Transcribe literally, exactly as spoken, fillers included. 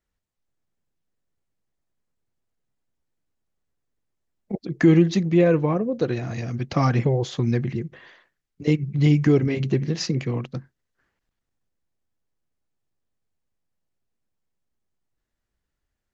Görülecek bir yer var mıdır ya? Yani bir tarihi olsun ne bileyim. Ne, neyi görmeye gidebilirsin ki orada?